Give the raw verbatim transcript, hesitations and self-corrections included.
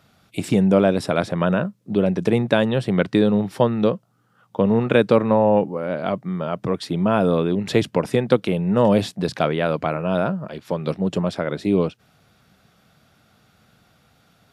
y cien dólares a la semana durante treinta años invertido en un fondo con un retorno eh, aproximado de un seis por ciento, que no es descabellado para nada. Hay fondos mucho más agresivos